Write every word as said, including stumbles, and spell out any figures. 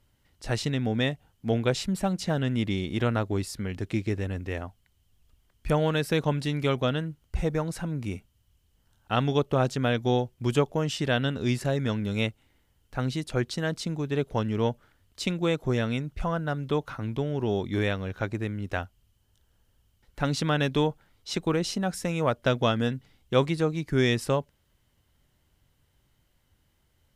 자신의 몸에 뭔가 심상치 않은 일이 일어나고 있음을 느끼게 되는데요. 병원에서의 검진 결과는 폐병 삼 기. 아무것도 하지 말고 무조건 쉬라는 의사의 명령에 당시 절친한 친구들의 권유로 친구의 고향인 평안남도 강동으로 요양을 가게 됩니다. 당시만 해도 시골에 신학생이 왔다고 하면 여기저기 교회에서